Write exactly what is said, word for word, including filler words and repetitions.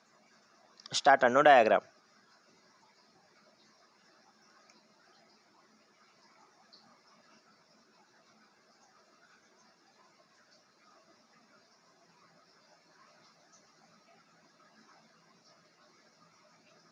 Start a new diagram.